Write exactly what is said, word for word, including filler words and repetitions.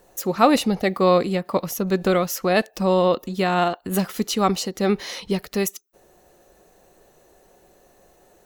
słuchałyśmy tego jako osoby dorosłe, to ja zachwyciłam się tym, jak to jest